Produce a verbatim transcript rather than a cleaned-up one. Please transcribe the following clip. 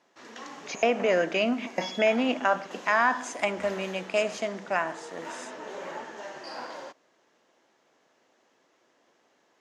J Building has many of the arts and communication classes.